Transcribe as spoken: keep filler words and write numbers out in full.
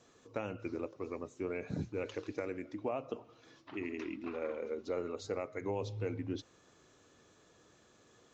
della programmazione della Capitale ventiquattro e il, già della serata gospel di due